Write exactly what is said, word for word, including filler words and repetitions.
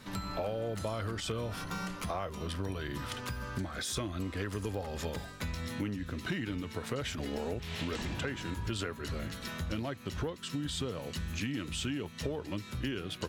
All by herself, I was relieved. My son gave her the Volvo. When you compete in the professional world, reputation is everything. And like the trucks we sell, G M C of Portland is